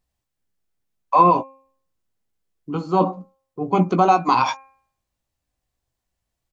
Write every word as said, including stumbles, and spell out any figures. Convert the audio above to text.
اه بالظبط. وكنت بلعب مع أحمد.